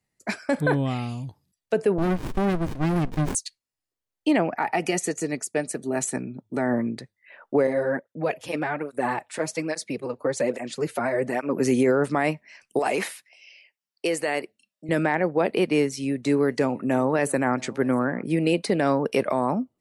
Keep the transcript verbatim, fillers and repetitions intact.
Wow. But the war was really just, you know, I, I guess it's an expensive lesson learned, where what came out of that, trusting those people, of course, I eventually fired them. It was a year of my life, is that no matter what it is you do or don't know as an entrepreneur, you need to know it all.